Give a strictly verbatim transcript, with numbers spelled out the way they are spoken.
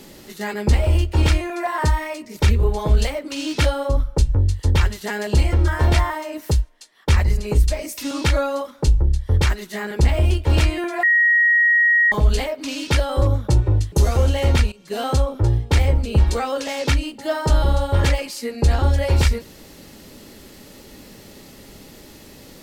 Just tryna make it right. These people won't let me go. I'm just tryna live my life. I just need space to grow. I'm just tryna make it right. Won't let me go. Grow, let me go. Let me grow, let me go. They should know, they should.